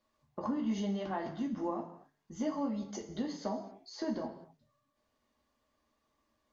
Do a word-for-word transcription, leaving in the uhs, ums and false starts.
Rue du Général Dubois, zéro huit, deux cents Sedan